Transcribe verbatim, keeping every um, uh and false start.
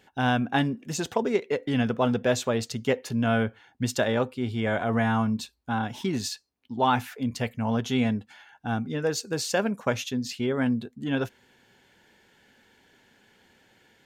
Um, and this is probably, you know, the, one of the best ways to get to know Mister Aoki here around uh, his life in technology. And, um, you know, there's there's seven questions here. And, you know, the